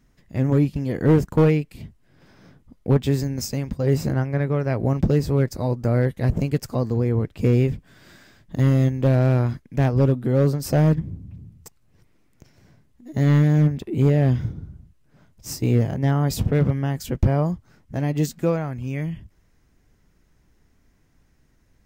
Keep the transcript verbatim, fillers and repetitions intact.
and where you can get Earthquake, which is in the same place. And I'm gonna go to that one place where it's all dark. I think it's called the Wayward Cave, and uh, that little girl's inside. And yeah, let's see. Now I spray up a max repel. Then I just go down here.